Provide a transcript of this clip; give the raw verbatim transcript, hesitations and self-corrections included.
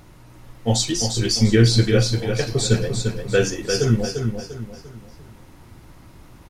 En Suisse, le single se classe en quatre semaines, basé seulement.